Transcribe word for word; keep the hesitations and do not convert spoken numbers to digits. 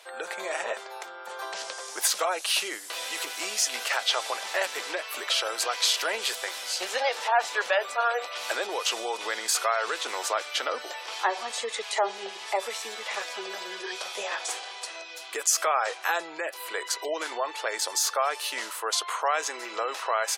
Looking ahead. With Sky Q, you can easily catch up on epic Netflix shows like Stranger Things. Isn't it past your bedtime? And then watch award-winning Sky originals like Chernobyl. I want you to tell me everything that happened on the night of the accident. Get Sky and Netflix all in one place on Sky Q for a surprisingly low price